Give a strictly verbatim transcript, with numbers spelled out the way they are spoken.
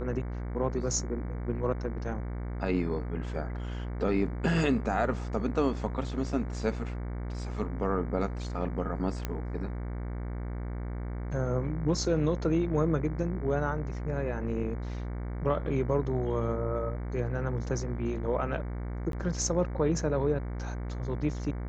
السنة دي وراضي بس بال- بالمرتب بتاعه. ايوه بالفعل. طيب انت عارف، طب انت ما بتفكرش مثلا تسافر تسافر بره البلد، تشتغل بره مصر وكده؟ آم، بص النقطة دي مهمة جدا وأنا عندي فيها يعني رأي برضو، آه، يعني أنا ملتزم بيه. لو أنا فكرة السفر كويسة لو هي هت- هتضيف لي